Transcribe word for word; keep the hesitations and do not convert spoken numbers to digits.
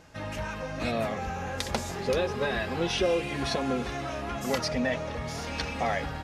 Um, so that's that. Let me show you some of what's connected. All right.